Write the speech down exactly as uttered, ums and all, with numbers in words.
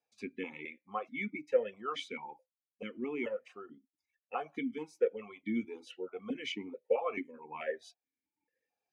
today might you be telling yourself that really aren't true? I'm convinced that when we do this, we're diminishing the quality of our lives